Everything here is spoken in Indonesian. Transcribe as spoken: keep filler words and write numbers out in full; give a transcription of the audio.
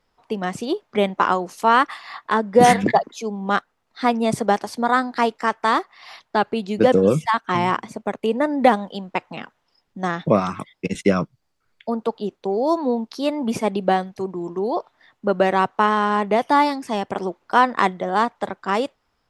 optimasi brand Pak Aufa agar nggak cuma hanya sebatas merangkai kata, tapi juga Betul. bisa kayak seperti nendang impact-nya. Nah, wah, oke, siap. Untuk itu mungkin bisa dibantu dulu. Beberapa data yang saya perlukan adalah terkait